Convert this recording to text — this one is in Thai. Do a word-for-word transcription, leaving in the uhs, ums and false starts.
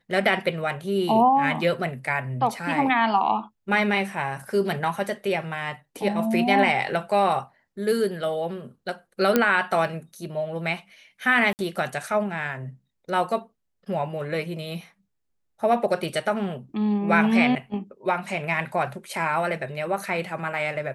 แล้วดันเป็นวันที่อ๋องานเยอะเหมือนกันใช่ตกที่ทำงานเหรอไม่ไม่ค่ะคือเหมือนน้องเขาจะเตรียมมาที่อ๋อออฟฟิศเนี่ยแหละแล้วก็ลื่นล้มแล้วแล้วลาตอนกี่โมงรู้ไหมห้านาทีก่อนจะเข้างานเราก็หัวหมุนเลยทีนี้เพราะว่าปกติจะต้องอืวางแผนมวางแผนงานก่อนทุกเช้าอะไรแบบเนี้ยว่าใครทำอะไรอะไรแบบ